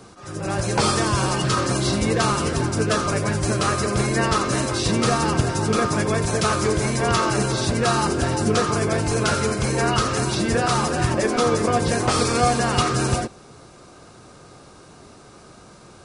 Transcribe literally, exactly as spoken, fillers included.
Radio Unità, gira sulle frequenze Radio Unità, gira sulle frequenze Radio Unità, gira sulle frequenze Radio Unità, gira e poi Roger Trona.